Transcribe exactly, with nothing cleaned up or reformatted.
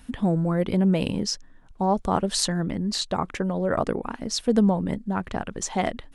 homeward in a maze, all thought of sermons, doctrinal or otherwise, for the moment knocked out of his head.